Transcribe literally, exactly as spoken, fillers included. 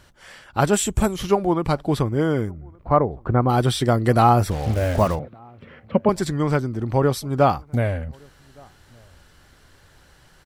아저씨판 수정본을 받고서는 과로 그나마 아저씨가 한 게 나아서 네. 과로 첫 번째 증명사진들은 버렸습니다. 네.